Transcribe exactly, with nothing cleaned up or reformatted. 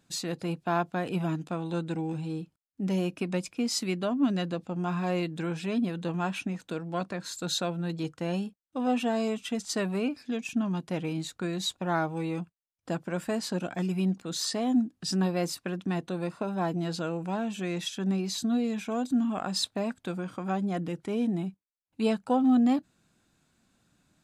святий папа Іван Павло другий. Деякі батьки свідомо не допомагають дружині в домашніх турботах стосовно дітей, вважаючи це виключно материнською справою. Та професор Альвін Пуссен, знавець предмету виховання, зауважує, що не існує жодного аспекту виховання дитини, в якому не